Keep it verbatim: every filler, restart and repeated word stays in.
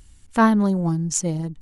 Finally one said,